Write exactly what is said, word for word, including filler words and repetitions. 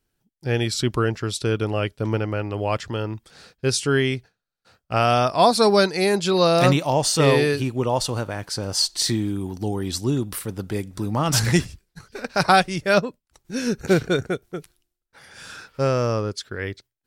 and he's super interested in like the Minutemen and the Watchmen history. Uh, also, when Angela and he also is, he would also have access to Laurie's lube for the big blue monster. Yep. Oh, that's great.